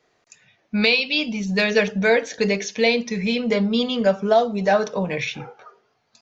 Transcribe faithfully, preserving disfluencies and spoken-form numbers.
Maybe these desert birds could explain to him the meaning of love without ownership.